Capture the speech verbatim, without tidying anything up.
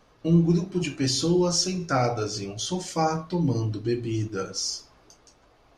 Um grupo de pessoas sentadas em um sofá tomando bebidas.